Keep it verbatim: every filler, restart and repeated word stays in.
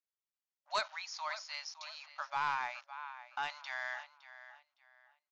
What resources do you provide under